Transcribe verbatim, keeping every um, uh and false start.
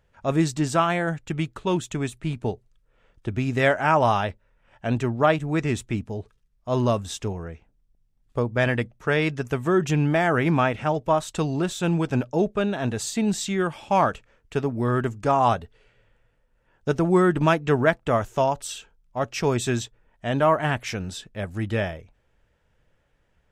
of his desire to be close to his people, to be their ally, and to write with his people a love story. Pope Benedict prayed that the Virgin Mary might help us to listen with an open and a sincere heart to the Word of God, that the Word might direct our thoughts, our choices, and our actions every day.